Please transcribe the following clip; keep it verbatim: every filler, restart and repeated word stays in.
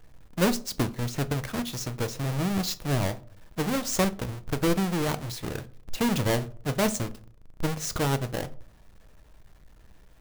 Most speakers have been conscious of this enormous thrill, a real something pervading the atmosphere, tangible, evanescent, indescribable.